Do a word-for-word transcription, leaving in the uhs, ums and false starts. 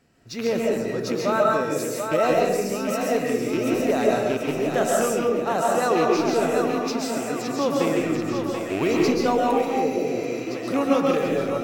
De reserva ativadas, pede se inscrever e a recomendação até o dia vinte e seis de novembro. O edital cronograma.